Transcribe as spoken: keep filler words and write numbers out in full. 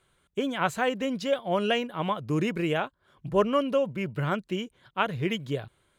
ᱤᱧ ᱟᱥᱟ ᱤᱫᱟᱹᱧ ᱡᱮ ᱚᱱᱞᱟᱭᱤᱱ ᱟᱢᱟᱜ ᱫᱩᱨᱤᱵ ᱨᱮᱭᱟᱜ ᱵᱚᱨᱱᱚᱱ ᱫᱚ ᱵᱤᱵᱷᱨᱟᱱᱛᱤ ᱟᱨ ᱦᱤᱲᱤᱡ ᱜᱮᱭᱟ ᱾